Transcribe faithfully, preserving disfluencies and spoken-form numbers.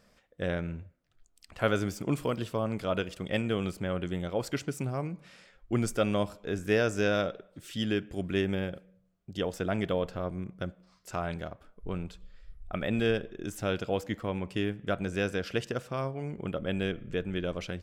ähm, teilweise ein bisschen unfreundlich waren, gerade Richtung Ende und es mehr oder weniger rausgeschmissen haben. Und es dann noch sehr, sehr viele Probleme, die auch sehr lang gedauert haben, beim Zahlen gab. Und am Ende ist halt rausgekommen, okay, wir hatten eine sehr, sehr schlechte Erfahrung und am Ende werden wir da wahrscheinlich